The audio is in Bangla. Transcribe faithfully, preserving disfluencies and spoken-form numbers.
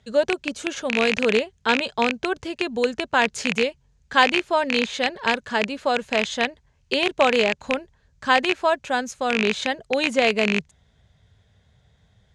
বিগত কিছু সময় ধরে আমি অন্তর থেকে বলতে পারছি যে khadi for nation R khadi for fashion এর পরে এখন খাদি ফর ট্রান্সফরমেশন ওই জায়গা নিচ্ছে।